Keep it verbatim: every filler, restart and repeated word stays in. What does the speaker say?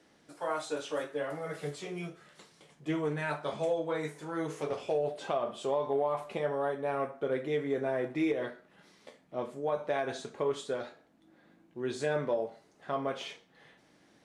The process right there. I'm going to continue doing that the whole way through for the whole tub. So I'll go off camera right now, but I gave you an idea of what that is supposed to resemble, how much